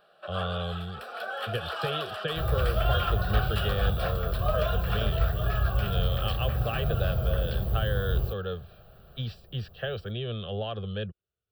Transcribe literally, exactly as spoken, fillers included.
Um, again, save, save for parts of Michigan or parts of Maine. You know, outside of that, the entire sort of east East Coast and even a lot of the Midwest.